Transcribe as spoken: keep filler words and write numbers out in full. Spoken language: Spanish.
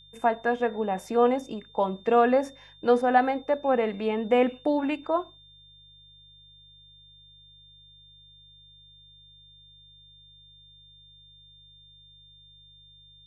faltas regulaciones y controles, no solamente por el bien del público,